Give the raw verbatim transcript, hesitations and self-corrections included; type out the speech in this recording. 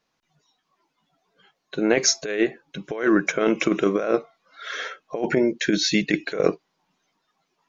The next day, the boy returned to the well, hoping to see the girl.